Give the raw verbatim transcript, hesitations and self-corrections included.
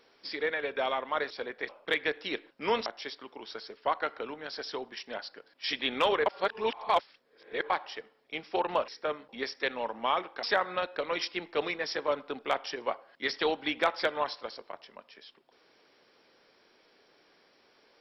sirenele de alarmare, să le te pregătiri. Nu acest lucru să se facă, că lumea să se obișnuiască. Și din nou, refacem. Informări. Este normal, că înseamnă că noi știm că mâine se va întâmpla ceva. Este obligația noastră să facem acest lucru.